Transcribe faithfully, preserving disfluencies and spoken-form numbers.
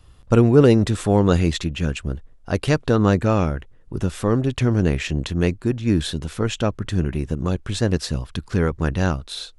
But unwilling to form a hasty judgment, I kept on my guard, with a firm determination to make good use of the first opportunity that might present itself to clear up my doubts.